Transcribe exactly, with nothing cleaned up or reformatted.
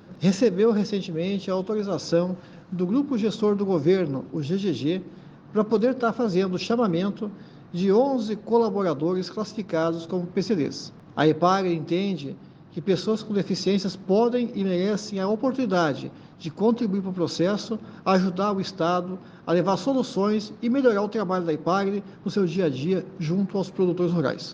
recebeu recentemente a autorização do Grupo Gestor do Governo, o G G G, para poder estar fazendo o chamamento de onze colaboradores classificados como P C Ds. A EPAGRE entende que pessoas com deficiências podem e merecem a oportunidade de contribuir para o processo, ajudar o Estado a levar soluções e melhorar o trabalho da EPAGRE no seu dia a dia junto aos produtores rurais.